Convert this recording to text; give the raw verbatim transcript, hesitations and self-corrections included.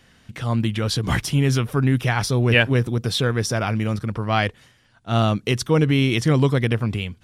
become the Joseph Martinez of, for Newcastle with, yeah. with, with the service that Almiron's going to provide. Um, it's going to be, it's going to look like a different team.